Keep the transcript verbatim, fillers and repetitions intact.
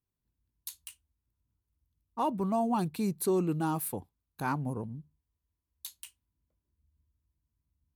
Ọ bụ n'ọnwa nke itoolu n'afọ ka a mụrụ m.